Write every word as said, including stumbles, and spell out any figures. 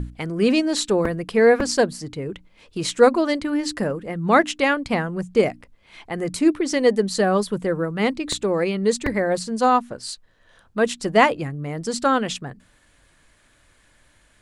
and leaving the store in the care of a substitute, he struggled into his coat and marched downtown with Dick, and the two presented themselves with their romantic story in Mister Harrison's office, much to that young man's astonishment.